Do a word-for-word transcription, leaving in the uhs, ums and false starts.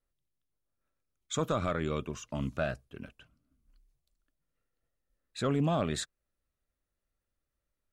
Sotaharjoitus on päättynyt. Se oli maalis